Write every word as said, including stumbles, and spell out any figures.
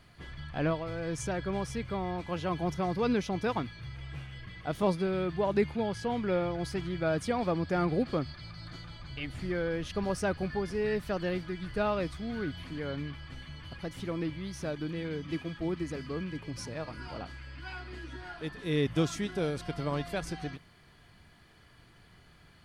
Alors euh, ça a commencé quand, quand j'ai rencontré Antoine, le chanteur. À force de boire des coups ensemble, on s'est dit bah tiens, on va monter un groupe. Et puis euh, je commençais à composer, faire des riffs de guitare et tout. Et puis euh, après de fil en aiguille, ça a donné euh, des compos, des albums, des concerts, voilà. Et, et de suite, euh, ce que tu avais envie de faire, c'était